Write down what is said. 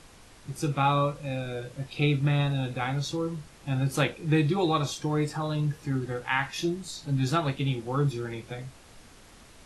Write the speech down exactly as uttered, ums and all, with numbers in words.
It's about a, a caveman and a dinosaur, and it's like they do a lot of storytelling through their actions, and there's not like any words or anything.